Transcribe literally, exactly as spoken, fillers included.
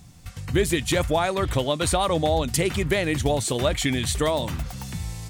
Visit Jeff Weiler Columbus Auto Mall and take advantage while selection is strong.